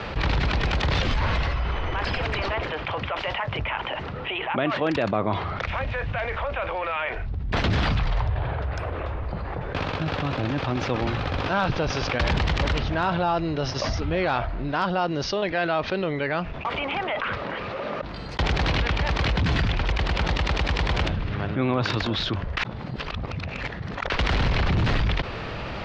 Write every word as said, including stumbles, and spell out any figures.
Markieren den Rest des Trupps auf der Taktikkarte. Viel Erfolg. Mein Freund, der Bagger. Feind setzt eine Konterdrohne ein. Das war deine Panzerung. Ach, das ist geil. Und nicht nachladen, das ist mega. Nachladen ist so eine geile Erfindung, Digga. Auf den Himmel achten. Junge, was versuchst du?